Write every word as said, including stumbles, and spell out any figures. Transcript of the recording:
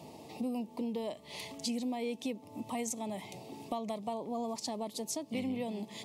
Бүгінгі күнде жиырма эки пайыз ғана балдар балабақшаға барып жатса, бір миллион